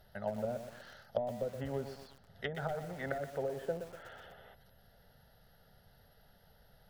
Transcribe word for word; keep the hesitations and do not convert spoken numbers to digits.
on that. Um, but he was in hiding, in isolation.